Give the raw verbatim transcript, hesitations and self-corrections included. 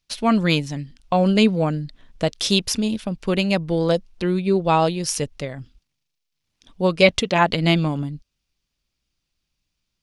Just one reason, only one, that keeps me from putting a bullet through you while you sit there. We'll get to that in a moment.